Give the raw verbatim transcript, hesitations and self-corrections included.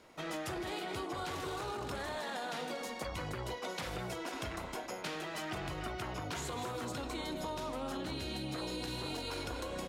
Someone's looking for a lead.